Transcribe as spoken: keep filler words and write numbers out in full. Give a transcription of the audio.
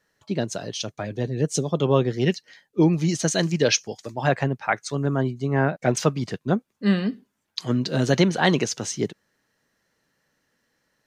die ganze Altstadt bei. Und wir hatten letzte Woche darüber geredet, irgendwie ist das ein Widerspruch. Man braucht ja keine Parkzonen, wenn man die Dinger ganz verbietet, ne? Mhm. Und äh, seitdem ist einiges passiert.